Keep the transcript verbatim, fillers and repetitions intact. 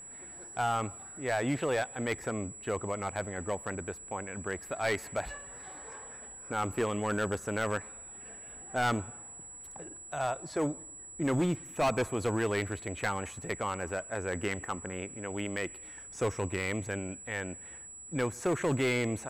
Um, yeah, usually I, I make some joke about not having a girlfriend at this point and it breaks the ice, but now I'm feeling more nervous than ever. Um, uh, so, you know, we thought this was a really interesting challenge to take on as a, as a game company. You know, we make social games, and, and you know, social games